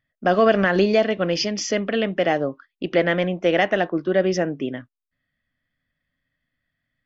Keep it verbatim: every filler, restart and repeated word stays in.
Va governar l'illa reconeixent sempre l'emperador i plenament integrat a la cultura bizantina.